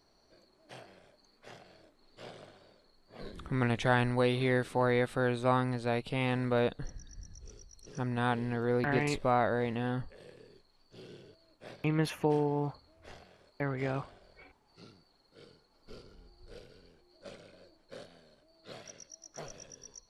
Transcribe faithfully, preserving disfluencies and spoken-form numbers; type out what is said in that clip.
I'm gonna try and wait here for you for as long as I can, but I'm not in a really All good right. spot right now. Aim is full. There we go.